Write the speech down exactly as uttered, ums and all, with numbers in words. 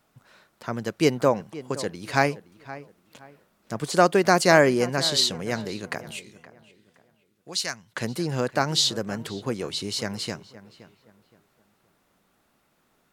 他们的变动或者离开。那不知道对大家而言，那是什么样的一个感觉？我想肯定和当时的门徒会有些相像。